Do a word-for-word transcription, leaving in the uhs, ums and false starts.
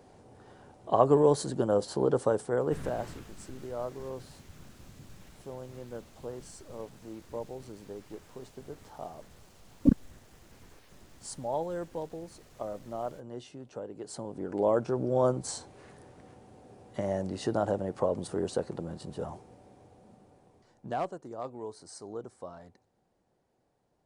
Agarose is going to solidify fairly fast. You can see the agarose filling in the place of the bubbles as they get pushed to the top. Small air bubbles are not an issue. Try to get some of your larger ones, and you should not have any problems for your second dimension gel. Now that the agarose is solidified,